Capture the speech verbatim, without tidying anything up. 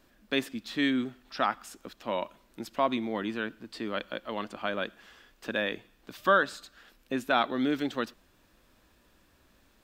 basically two tracks of thought. There's probably more. These are the two I, I wanted to highlight today. The first is that we're moving towards